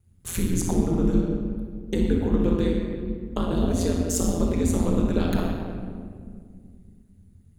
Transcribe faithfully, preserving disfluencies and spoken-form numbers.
Fees കൂടുന്നത് എൻ്റെ കുടുംബത്തെ അനാവശ്യ സാമ്പത്തിക സമ്മർദ്ദത്തിലാക്കാം.